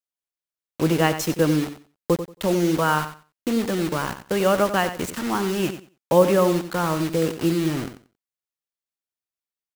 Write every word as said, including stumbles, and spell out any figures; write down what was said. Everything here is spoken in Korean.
우리가 지금 고통과 힘듦과 또 여러 가지 상황이 어려움 가운데 있는